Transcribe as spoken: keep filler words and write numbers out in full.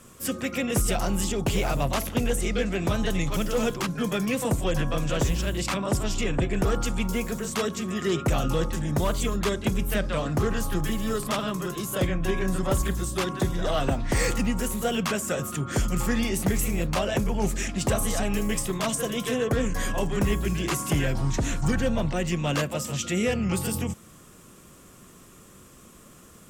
Zu picken ist ja an sich okay, aber was bringt das eben, wenn man dann den Konto hört und nur bei mir vor Freude beim Judging schreit, ich kann was verstehen. Wegen Leute wie dir gibt es Leute wie Reka, Leute wie Morty und Leute wie Zepter. Und würdest du Videos machen, würde ich sagen, wegen sowas gibt es Leute wie Adam, denn die wissen's alle besser als du. Und für die ist Mixing jetzt mal ein Beruf. Nicht, dass ich eine Mix- und Master-Kette bin, aber neben dir ist dir ja gut. Würde man bei dir mal etwas verstehen, müsstest du